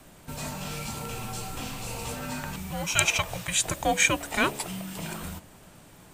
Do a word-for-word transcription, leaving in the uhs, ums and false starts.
Muszę jeszcze kupić taką siatkę.